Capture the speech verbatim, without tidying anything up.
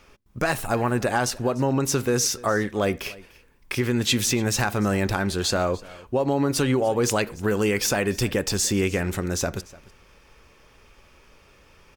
Beth, I wanted to ask, what moments of this are like, given that you've seen this half a million times or so, what moments are you always like really excited to get to see again from this episode?